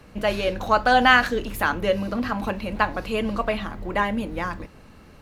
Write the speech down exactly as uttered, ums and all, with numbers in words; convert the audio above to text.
ใจเย็นควอเตอร์หน้าคืออีกสามเดือนมึงต้องทำคอนเทนต์ต่างประเทศมึงก็ไปหากูได้ไม่เห็นยากเลย